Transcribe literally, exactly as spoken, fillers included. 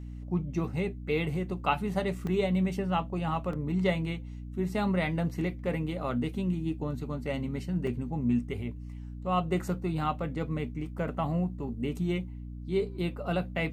कुछ जो है पेड है, तो काफ़ी सारे फ्री एनिमेशन आपको यहाँ पर मिल जाएंगे। फिर से हम रैंडम सिलेक्ट करेंगे और देखेंगे कि कौन से कौन से एनिमेशन देखने को मिलते हैं। तो आप देख सकते हो यहाँ पर जब मैं क्लिक करता हूँ तो देखिए ये एक अलग टाइप